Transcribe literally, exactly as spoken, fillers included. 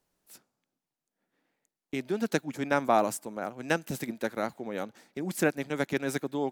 Én döntetek úgy, hogy nem választom el, hogy nem tekintek rá komolyan. Én úgy szeretnék növekedni, ezek a dolgok